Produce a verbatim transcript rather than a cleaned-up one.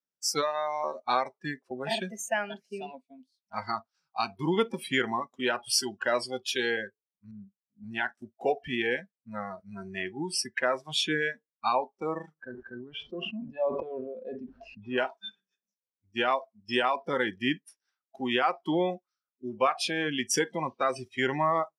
с Арте, какво беше? Артесано Филмс. Аха. А другата фирма, която се оказва, че м- някакво копие на, на него, се казваше Outer... Как, как беше точно? The Outer Edit. The, The, The Outer Edit, която обаче лицето на тази фирма